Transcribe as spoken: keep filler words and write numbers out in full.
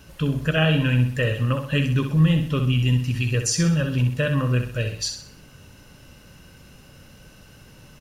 Ucraino interno è il documento di identificazione all'interno del paese.